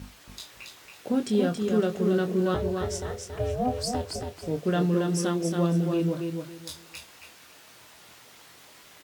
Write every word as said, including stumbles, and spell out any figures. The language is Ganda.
Kkooti yakutuula ku lunaku lwa okulamula omusango gwa Mugerwa.